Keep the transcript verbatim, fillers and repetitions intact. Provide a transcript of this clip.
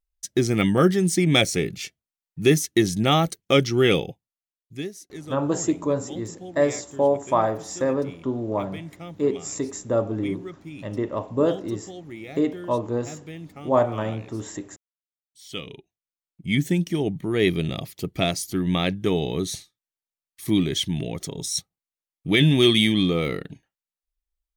This is an emergency message. This is not a drill. This is a Number sequence is S four five seven two one eight six W and date of birth is eighth August nineteen twenty-six. So, you think you're brave enough to pass through my doors? Foolish mortals. When will you learn?